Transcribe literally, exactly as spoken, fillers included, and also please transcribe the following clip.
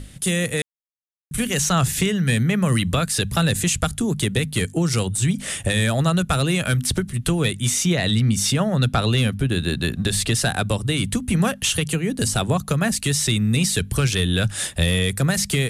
que... Euh Le plus récent film, Memory Box, prend l'affiche partout au Québec aujourd'hui. Euh, on en a parlé un petit peu plus tôt euh, ici à l'émission. On a parlé un peu de, de, de, de ce que ça abordait et tout. Puis moi, je serais curieux de savoir comment est-ce que c'est né ce projet-là. Euh, comment est-ce que